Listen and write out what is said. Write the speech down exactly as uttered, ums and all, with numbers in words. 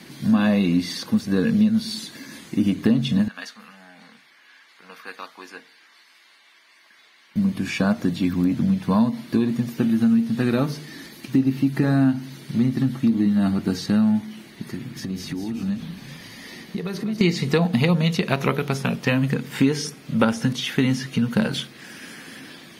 mais considera menos irritante, né? Mais para não ficar aquela coisa muito chata de ruído muito alto. Então ele tenta estabilizar no oitenta graus, que daí ele fica bem tranquilo aí na rotação, silencioso, né? E é basicamente isso. Então realmente a troca de capacitor térmica fez bastante diferença aqui no caso.